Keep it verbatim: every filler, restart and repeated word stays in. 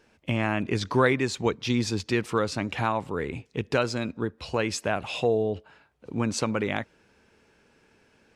And as great as what Jesus did for us on Calvary, it doesn't replace that hole when somebody acts.